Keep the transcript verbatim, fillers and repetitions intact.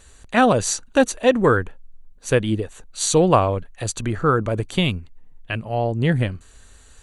"Alice, that's Edward," said Edith, so loud as to be heard by the king and all near him.